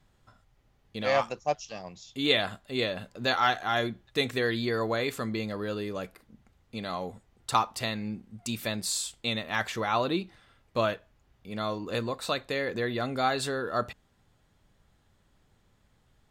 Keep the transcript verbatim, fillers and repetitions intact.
You know, they have the touchdowns. Yeah, yeah. They're, I I think they're a year away from being a really like, you know, top ten defense in actuality, but you know, it looks like their their young guys are are.